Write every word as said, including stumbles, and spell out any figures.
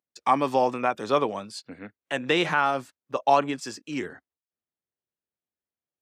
I'm involved in that. There's other ones. Mm-hmm. And they have the audience's ear.